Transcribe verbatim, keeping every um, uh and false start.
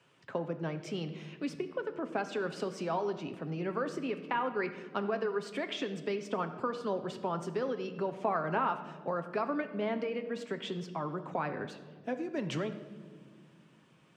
COVID nineteen. We speak with a professor of sociology from the University of Calgary on whether restrictions based on personal responsibility go far enough or if government-mandated restrictions are required. Have you been drinking?